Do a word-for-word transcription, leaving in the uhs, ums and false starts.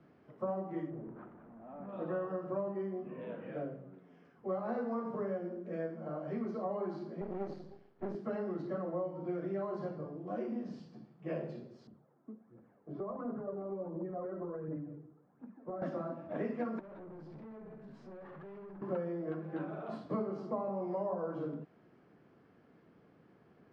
Froggy. Uh, Remember Froggy? Yeah. yeah. Well, I had one friend, and uh, he was always, he was, his family was kind of well-to-do, and he always had the latest gadgets. And so I'm going to throw my little, you know, ever-ready flashlight, and he comes up with this headset thing and, and put a spot on Mars, and